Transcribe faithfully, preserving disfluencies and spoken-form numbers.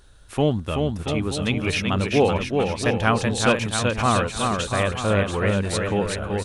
informed them Formed that them he was an English man of war, war sent out in search of certain pirates which they had heard were in this court.